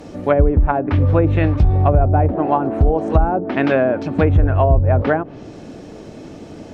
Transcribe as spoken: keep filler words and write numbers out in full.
where we've had the completion of our basement one floor slab and the completion of our ground.